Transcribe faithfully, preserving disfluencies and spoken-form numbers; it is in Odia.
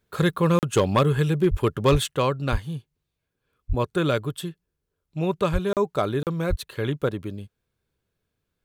ପାଖରେ କ'ଣ ଆଉ ଜମାରୁ ହେଲେ ବି ଫୁଟବଲ ଷ୍ଟଡ୍ ନାହିଁ? ମତେ ଲାଗୁଚି ମୁଁ ତା'ହେଲେ ଆଉ କାଲିର ମ୍ୟାଚ୍ ଖେଳିପାରିବିନି ।